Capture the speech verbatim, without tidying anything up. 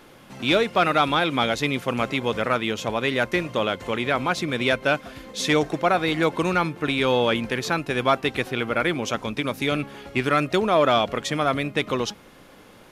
Y hoy Panorama, el magazín informativo de Radio Sabadell, atento a la actualidad más inmediata, se ocupará de ello con un amplio e interesante debate que celebraremos a continuación y durante una hora aproximadamente con los